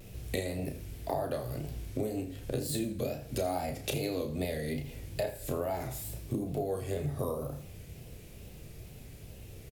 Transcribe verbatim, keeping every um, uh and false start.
and Ardon. When Azubah died, Caleb married Ephrath, who bore him Hur.